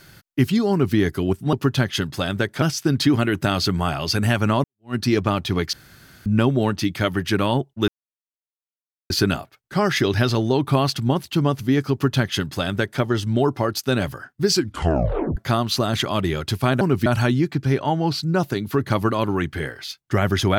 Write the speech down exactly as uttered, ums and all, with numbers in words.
If you own a vehicle with low protection plan that costs less than two hundred thousand miles and have an auto warranty about to expire, no warranty coverage at all, listen up. CarShield has a low-cost month-to-month vehicle protection plan that covers more parts than ever. Visit car dot com slash audio to find out how you could pay almost nothing for covered auto repairs. Drivers who